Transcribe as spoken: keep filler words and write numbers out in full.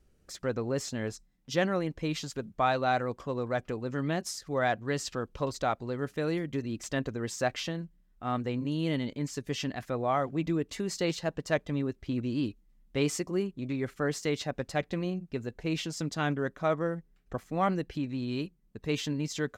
for the listeners, generally in patients with bilateral colorectal liver mets who are at risk for post-op liver failure due to the extent of the resection um, they need and an insufficient F L R, we do a two-stage hepatectomy with P V E. Basically, you do your first-stage hepatectomy, give the patient some time to recover, perform the P V E. The patient needs to